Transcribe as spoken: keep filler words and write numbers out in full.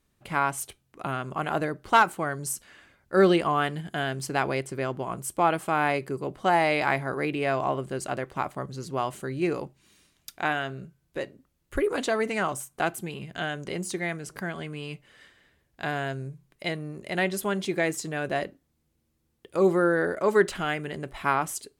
cast um, on other platforms early on. Um, so that way it's available on Spotify, Google Play, iHeartRadio, all of those other platforms as well for you. Um, but pretty much everything else, that's me. Um, the Instagram is currently me. Um, and, and I just want you guys to know that over, over time and in the past,